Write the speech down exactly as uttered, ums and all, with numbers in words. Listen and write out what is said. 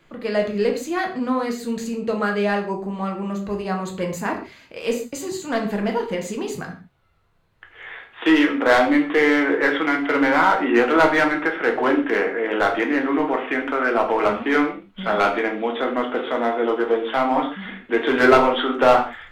Porque la epilepsia no es un síntoma de algo como algunos podíamos pensar, es, es una enfermedad en sí misma. Sí, realmente es una enfermedad y es relativamente frecuente. Eh, la tiene el uno por ciento de la población, o sea, la tienen muchas más personas de lo que pensamos. De hecho, yo en la consulta